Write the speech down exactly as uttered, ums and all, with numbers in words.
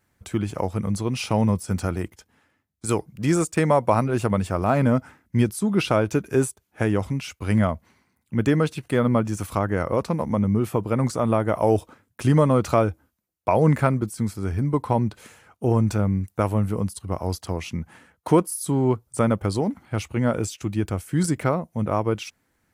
natürlich auch in unseren Shownotes hinterlegt. So, dieses Thema behandle ich aber nicht alleine. Mir zugeschaltet ist Herr Jochen Springer. Mit dem möchte ich gerne mal diese Frage erörtern, ob man eine Müllverbrennungsanlage auch klimaneutral bauen kann bzw. hinbekommt. Und ähm, da wollen wir uns drüber austauschen. Kurz zu seiner Person. Herr Springer ist studierter Physiker und arbeitet